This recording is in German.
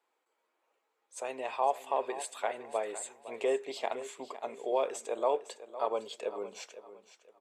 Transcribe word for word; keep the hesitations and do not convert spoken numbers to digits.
Seine Haarfarbe ist rein weiß, ein gelblicher Anflug an Ohr ist erlaubt, aber nicht erwünscht.